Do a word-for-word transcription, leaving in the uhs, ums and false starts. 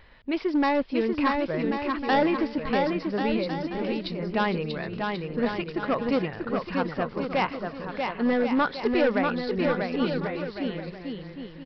Missus Merrithew and Catherine early disappeared into the regions of the Regent's dining room for the six o'clock dinner was to have several guests, and there was much to be arranged to be seen.